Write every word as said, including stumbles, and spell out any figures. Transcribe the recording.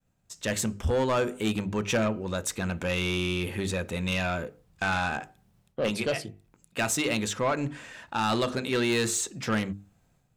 Jackson Paulo, Egan Butcher. Well, that's going to be who's out there now. Uh, oh, Ang- Gussie. Gussie, Angus Crichton, uh, Lachlan Ilias, Dream